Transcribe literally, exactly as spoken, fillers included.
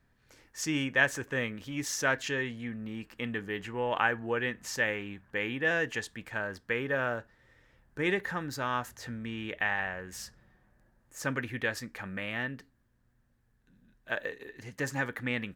See, that's the thing. He's such a unique individual. I wouldn't say Beta, just because Beta Beta comes off to me as somebody who doesn't command, uh, it doesn't have a commanding